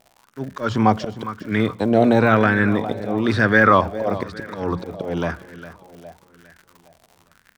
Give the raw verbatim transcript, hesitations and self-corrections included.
lukukausimaksu, niin ne on eräänlainen lisävero korkeasti koulutetuille